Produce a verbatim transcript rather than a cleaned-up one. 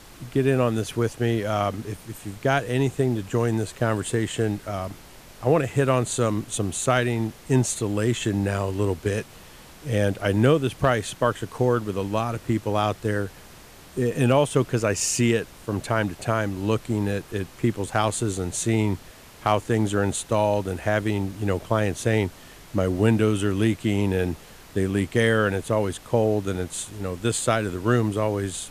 get in on this with me. Um, if, if you've got anything to join this conversation, um, I want to hit on some, some siding installation now a little bit. And I know this probably sparks a chord with a lot of people out there. And also because I see it from time to time looking at, at people's houses and seeing how things are installed and having, you know, clients saying, my windows are leaking and they leak air and it's always cold and it's, you know, this side of the room's always